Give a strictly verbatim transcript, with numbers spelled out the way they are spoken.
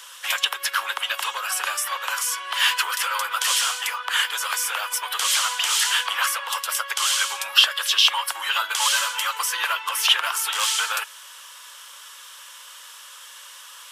حرکتت تکونت میدم تا با رقص دست ها برقصی تو اختراع من تا تن بیا رضا حس رقص با تو تا تنم بیاد میرقصم باهات وسط گلوله و موشک از چشمات بوی قلب مادرم میاد واسه یه رقاصی که رقص و یاد ببره